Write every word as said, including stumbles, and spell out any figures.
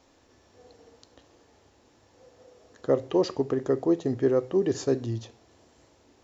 картошку при какой температуре садить